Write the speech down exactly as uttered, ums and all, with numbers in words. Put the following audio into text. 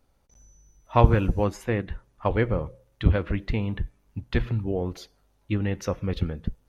Howell was said, however, to have retained Dyfnwal's units of measurement.